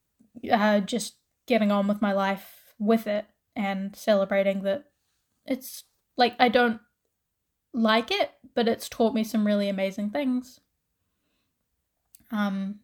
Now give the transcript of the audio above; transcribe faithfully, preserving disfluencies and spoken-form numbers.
uh, just getting on with my life with it and celebrating that it's, like, I don't like it, but it's taught me some really amazing things. Um,